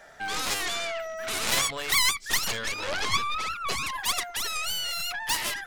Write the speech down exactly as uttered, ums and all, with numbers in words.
family,